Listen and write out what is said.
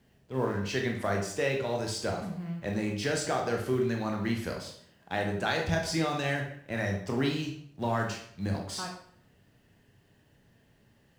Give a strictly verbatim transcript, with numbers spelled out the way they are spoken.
They're ordering chicken, fried steak, all this stuff. Mm-hmm. And they just got their food and they wanted refills. I had a Diet Pepsi on there and I had three large milks. Hot.